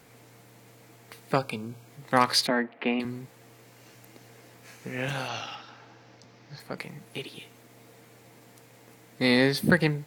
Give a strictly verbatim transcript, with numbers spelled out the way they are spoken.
Fucking Rockstar game. Ugh. This fucking idiot. Yeah, this freaking